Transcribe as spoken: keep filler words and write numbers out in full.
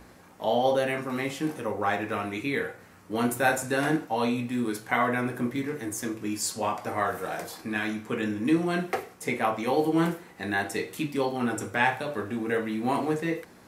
all that information, it'll write it onto here. Once that's done, all you do is power down the computer and simply swap the hard drives. Now you put in the new one, take out the old one, and that's it. Keep the old one as a backup or do whatever you want with it.